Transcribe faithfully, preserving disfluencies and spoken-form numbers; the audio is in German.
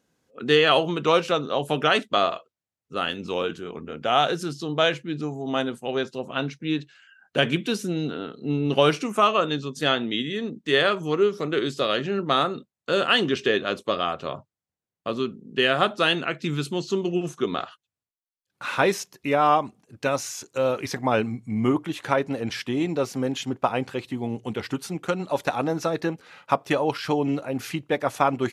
der ja auch mit Deutschland auch vergleichbar sein sollte. Und da ist es zum Beispiel so, wo meine Frau jetzt drauf anspielt, da gibt es einen, einen Rollstuhlfahrer in den sozialen Medien, der wurde von der österreichischen Bahn äh, eingestellt als Berater. Also der hat seinen Aktivismus zum Beruf gemacht. Heißt ja, dass, äh, ich sag mal, Möglichkeiten entstehen, dass Menschen mit Beeinträchtigungen unterstützen können. Auf der anderen Seite habt ihr auch schon ein Feedback erfahren durch